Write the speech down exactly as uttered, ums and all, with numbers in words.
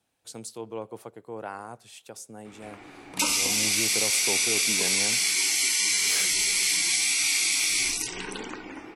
Jsem z toho byl jako fakt jako rád, šťastný, že můžu teda vstoupit do té země.